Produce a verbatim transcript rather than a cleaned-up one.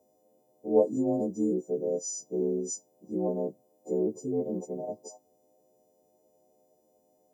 what you want to do for this is you want to go to your internet,